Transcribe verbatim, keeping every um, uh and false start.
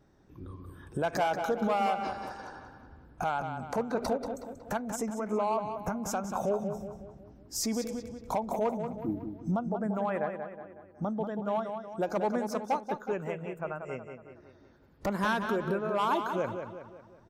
และก็ขึ้นว่าผลกระทบทั้งสิ่งแวดล้อมทั้งสังคมชีวิตของคนมันบ่เป็นน้อยเลยมันบ่เป็นน้อยและก็บ่เป็นเฉพาะแต่เขื่อนแห่งนี้เท่านั้นเองปัญหาเกิดในหลายเขื่อน